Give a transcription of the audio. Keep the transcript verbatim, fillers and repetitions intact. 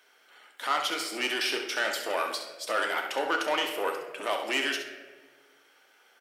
Conscious Leadership Transforms, starting October twenty-fourth, to help leaders